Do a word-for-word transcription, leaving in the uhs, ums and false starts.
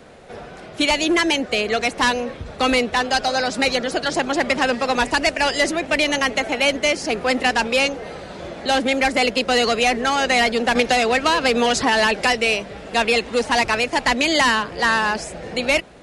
Fidedignamente lo que están comentando a todos los medios. Nosotros hemos empezado un poco más tarde, pero les voy poniendo en antecedentes. Se encuentra también los miembros del equipo de gobierno del Ayuntamiento de Huelva. Vemos al alcalde Gabriel Cruz a la cabeza. También la, las diversas